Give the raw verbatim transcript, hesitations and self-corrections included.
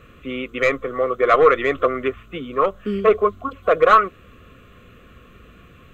si diventa il mondo del lavoro, diventa un destino, mm. e con questa grande